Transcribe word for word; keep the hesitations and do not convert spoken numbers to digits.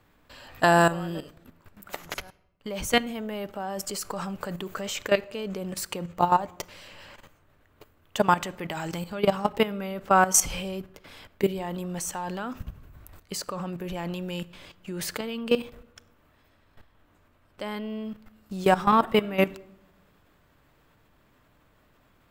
लहसुन है मेरे पास, जिसको हम कद्दूकश करके देन उसके बाद टमाटर पे डाल देंगे। और यहाँ पे मेरे पास है बिरयानी मसाला, इसको हम बिरयानी में यूज़ करेंगे। दैन यहाँ पे मेरे